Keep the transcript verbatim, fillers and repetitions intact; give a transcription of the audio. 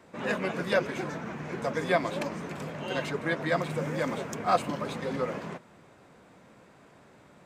Έχουμε παιδιά πίσω. Τα παιδιά μας. Την αξιοπρέπειά μας και τα παιδιά μας. Άστο να πάει στην καλή ώρα.